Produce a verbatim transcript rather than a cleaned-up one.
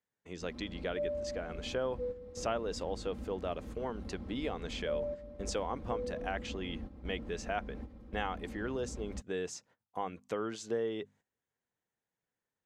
He's like, dude, you got to get this guy on the show. Silas also filled out a form to be on the show. And so I'm pumped to actually make this happen. Now, if you're listening to this on Thursday,